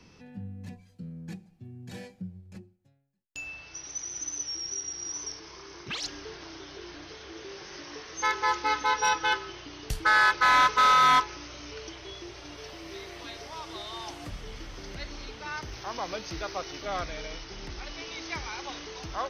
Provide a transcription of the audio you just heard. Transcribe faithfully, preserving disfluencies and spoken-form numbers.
啊，慢慢饲甲到饲甲安尼咧。啊，你你上来无？好。